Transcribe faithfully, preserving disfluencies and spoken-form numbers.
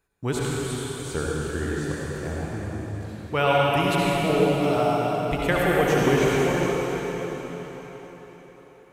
Whiskers? Certain trees like the cat. Well, these people, uh, be careful what you wish for.